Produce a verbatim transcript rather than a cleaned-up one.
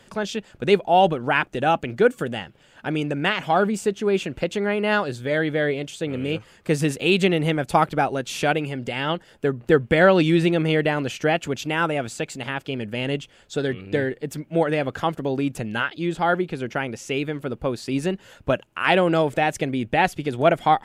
clenched it, but they've all but wrapped it up, and good for them. I mean, the Matt Harvey situation pitching right now is very, very interesting to oh, me because yeah. his agent and him have talked about let's shutting him down. They're they're barely using him here down the stretch, which now they have a six and a half game advantage. So they're mm-hmm. they're it's more they have a comfortable lead to not use Harvey because they're trying to save him for the postseason. But I don't know if that's going to be best because what if Har-